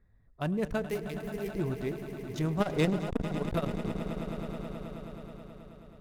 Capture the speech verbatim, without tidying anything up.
अन्यथा ते इन्फिनिटी होते जेव्हा n खूप मोठा असतो.